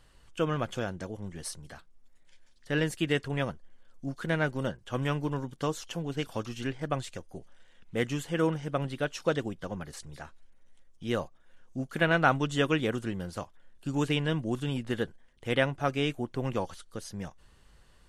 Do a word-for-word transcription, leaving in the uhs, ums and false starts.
초점을 맞춰야 한다고 강조했습니다. 젤렌스키 대통령은 우크라이나군은 점령군으로부터 수천 곳의 거주지를 해방시켰고 매주 새로운 해방지가 추가되고 있다고 말했습니다. 이어 우크라이나 남부 지역을 예로 들면서 그곳에 있는 모든 이들은 대량 파괴의 고통을 겪었으며